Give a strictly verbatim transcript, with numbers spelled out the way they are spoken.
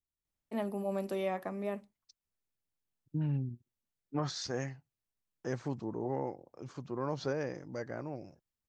en algún momento llega a cambiar. Mm, no sé, el futuro, el futuro no sé, bacano.